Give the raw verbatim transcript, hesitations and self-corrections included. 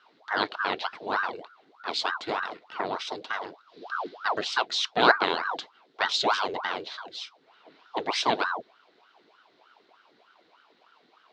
Number seven.